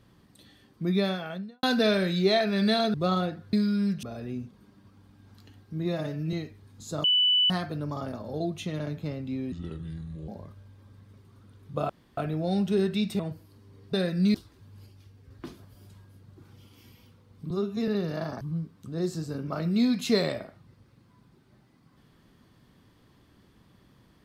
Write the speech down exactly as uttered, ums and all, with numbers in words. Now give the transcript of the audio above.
We got another, yet another, but huge, buddy. We got a new, something happened to my old channel. I can't use it anymore. But I won't go into detail. The new. Look at that. This is in my new chair.